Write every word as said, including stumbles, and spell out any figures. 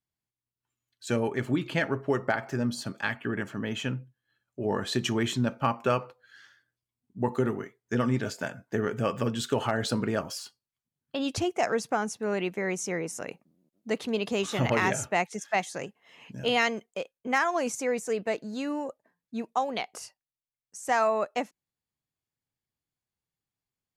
So if we can't report back to them some accurate information or a situation that popped up, what good are we? They don't need us then. They, they'll, they'll just go hire somebody else. And you take that responsibility very seriously, the communication oh, aspect yeah. especially. Yeah. And it, not only seriously, but you you own it. So if